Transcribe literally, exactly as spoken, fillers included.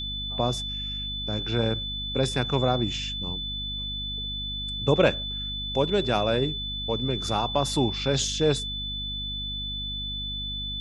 zápas. Takže presne ako vravíš. No. Dobre, poďme ďalej. Poďme k zápasu šesť šesť